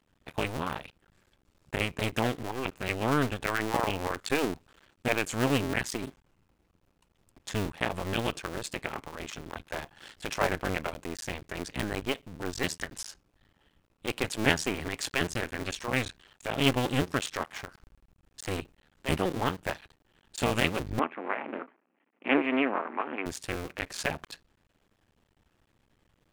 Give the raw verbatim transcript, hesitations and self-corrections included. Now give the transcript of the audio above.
Like, wait, why? They, they don't want, they learned during World War Two that it's really messy to have a militaristic operation like that, to try to bring about these same things, and they get resistance. It gets messy and expensive and destroys valuable infrastructure. See, they don't want that. So they would much rather engineer our minds to accept